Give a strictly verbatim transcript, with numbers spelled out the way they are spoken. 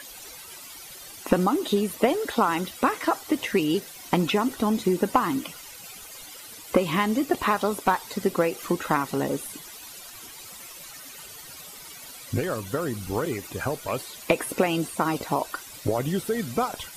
The monkeys then climbed back up the tree and jumped onto the bank. They handed the paddles back to the grateful travelers. "They are very brave to help us," explained Saitok. "Why do you say that?"